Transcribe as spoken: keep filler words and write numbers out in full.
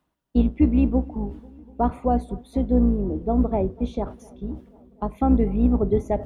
Il publie beaucoup, parfois sous pseudonyme d'Andreï Pecherski, afin de vivre de sa